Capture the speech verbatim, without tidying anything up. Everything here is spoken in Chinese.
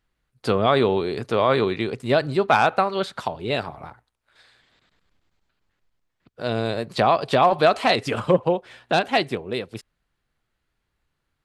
总要有总要有这个，你要你就把它当做是考验好了。呃，只要只要不要太久，当然太久了也不行。